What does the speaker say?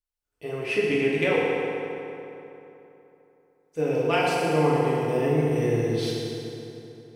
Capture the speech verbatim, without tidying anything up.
And we should be good to go. The last thing I want to do then is